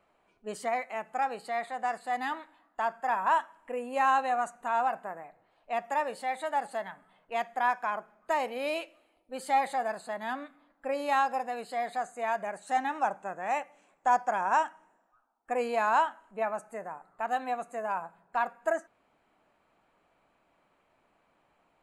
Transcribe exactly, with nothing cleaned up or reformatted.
विशे यत्र विशेषदर्शनं तत्र क्रियाव्यवस्था वर्तते। यत्र विशेषदर्शनं यत्र कर्तरि विशेषदर्शनं क्रियाकृतविशेषस्य दर्शनं वर्तते तत्र क्रिया व्यवस्थिता। कथं व्यवस्थिता? कर्तृ